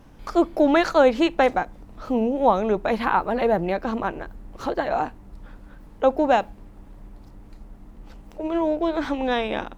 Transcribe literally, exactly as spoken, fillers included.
คือกูไม่เคยที่ไปแบบหึงหวงหรือไปถามอะไรแบบนี้กับมันอะเข้าใจปะแล้วกูแบบกูไม่รู้กูจะทำไงอะ